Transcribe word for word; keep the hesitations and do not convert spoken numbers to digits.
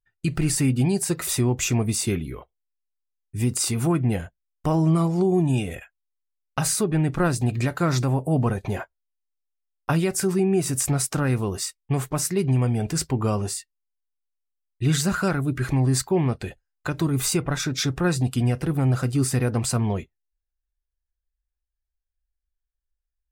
и присоединиться к всеобщему веселью. Ведь сегодня полнолуние, особенный праздник для каждого оборотня. А я целый месяц настраивалась, но в последний момент испугалась. Лишь Захара выпихнула из комнаты, который все прошедшие праздники неотрывно находился рядом со мной.